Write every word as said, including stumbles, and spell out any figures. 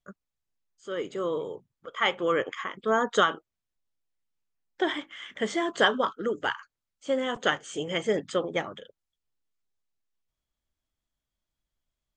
所以就不太多人看，都要转，对，可是要转网路吧，现在要转型还是很重要的。